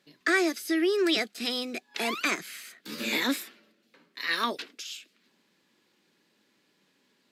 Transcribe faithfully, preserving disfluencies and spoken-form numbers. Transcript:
I have serenely obtained an F. F? Ouch.